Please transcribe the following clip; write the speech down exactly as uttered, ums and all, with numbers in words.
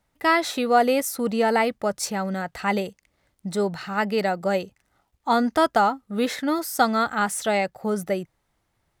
एका शिवले सूर्यलाई पछ्याउन थाले, जो भागेर गए, अन्ततः विष्णुसँग आश्रय खोज्दै।